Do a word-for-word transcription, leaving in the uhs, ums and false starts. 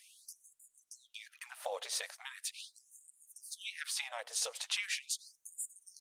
In the forty-sixth minute, we have seen out his substitutions.